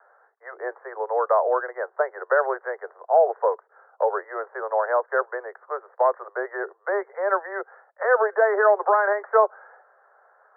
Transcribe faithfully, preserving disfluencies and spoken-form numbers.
U N C Lenoir dot org. And again, thank you to Beverly Jenkins and all the folks over at U N C Lenoir Healthcare for being the exclusive sponsor of the big, big interview every day here on the Bryan Hanks Show.